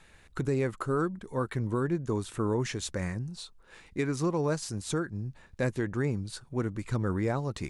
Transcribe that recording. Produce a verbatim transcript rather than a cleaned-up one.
Could they have curbed or converted those ferocious bands? It is little less than certain that their dreams would have become a reality.